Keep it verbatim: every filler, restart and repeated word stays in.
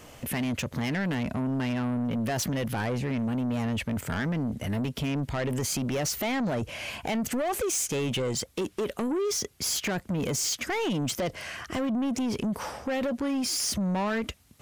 financial planner, and I owned my own investment advisory and money management firm, and then I became part of the C B S family. And through all these stages, it, it always struck me as strange that I would meet these incredibly smart